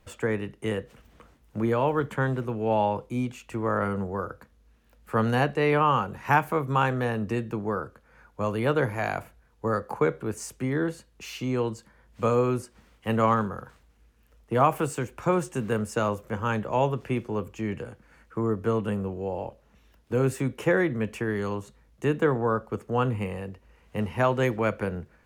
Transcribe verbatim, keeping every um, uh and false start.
illustrated it. We all returned to the wall, each to our own work. From that day on, half of my men did the work, while the other half were equipped with spears, shields, bows, and armor. The officers posted themselves behind all the people of Judah who were building the wall. Those who carried materials did their work with one hand and held a weapon